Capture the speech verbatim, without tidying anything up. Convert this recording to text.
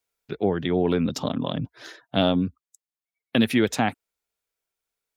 already all in the timeline. Um, and if you attack